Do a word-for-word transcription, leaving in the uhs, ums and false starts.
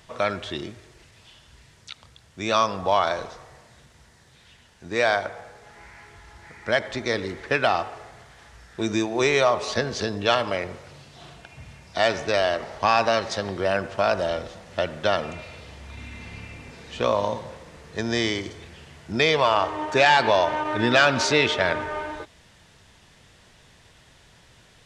country, the young boys, they are practically fed up with the way of sense enjoyment as their fathers and grandfathers had done. So, in the name of Tyaga, renunciation,